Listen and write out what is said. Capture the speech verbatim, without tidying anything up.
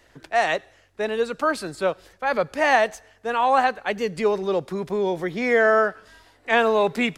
pet than it is a person. So if I have a pet, then all I have to, I did deal with a little poo-poo over here and a little pee-pee